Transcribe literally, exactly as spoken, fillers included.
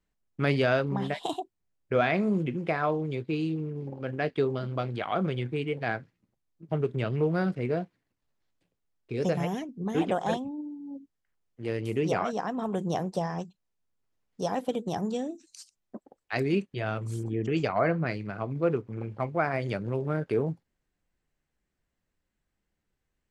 Mà giờ mình Mà đang đồ án đỉnh cao, nhiều khi mình ra trường mình bằng giỏi mà nhiều khi đi làm không được nhận luôn á, thì có kiểu thì ta thấy đó, má đứa đồ giỏi án giờ nhiều đứa giỏi giỏi giỏi mà không được nhận trời. Giỏi phải được nhận chứ. ai biết, giờ nhiều đứa giỏi lắm mày mà không có được, không có ai nhận luôn á, kiểu